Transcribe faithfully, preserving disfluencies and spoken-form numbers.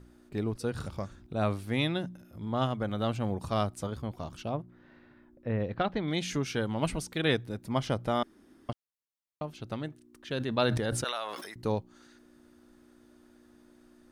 כאילו צריך להבין מה הבן אדם שמולך צריך ממך עכשיו. הכרתי מישהו שממש מזכיר לי את מה שאתה, שתמיד כשהייתי בא להתייעץ אליו איתו,